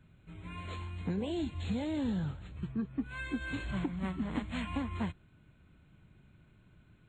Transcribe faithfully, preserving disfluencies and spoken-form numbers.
Me too.